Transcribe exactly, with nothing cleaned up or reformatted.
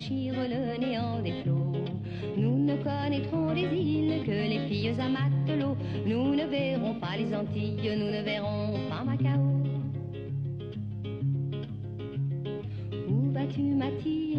franchir le néant des flots. Nous ne connaîtrons des îles que les filles à matelot. Nous ne verrons pas les Antilles, nous ne verrons pas Macao. Où vas-tu, ma tille?